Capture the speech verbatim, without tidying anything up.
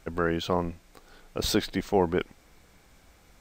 libraries on a sixty-four bit